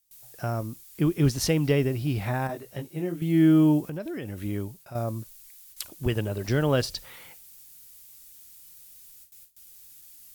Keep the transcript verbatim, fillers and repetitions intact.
um, it, it was the same day that he had an interview, another interview um, with another journalist.